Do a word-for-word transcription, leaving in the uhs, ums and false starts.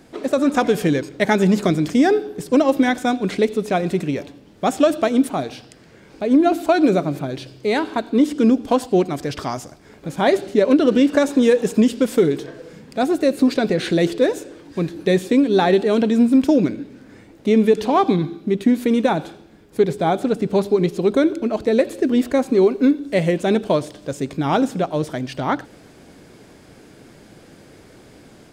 ist also ein Zappel-Philipp. Er kann sich nicht konzentrieren, ist unaufmerksam und schlecht sozial integriert. Was läuft bei ihm falsch? Bei ihm läuft folgende Sache falsch. Er hat nicht genug Postboten auf der Straße. Das heißt, der untere Briefkasten hier ist nicht befüllt. Das ist der Zustand, der schlecht ist und deswegen leidet er unter diesen Symptomen. Geben wir Torben Methylphenidat, führt es dazu, dass die Postboten nicht zurück können und auch der letzte Briefkasten hier unten erhält seine Post. Das Signal ist wieder ausreichend stark.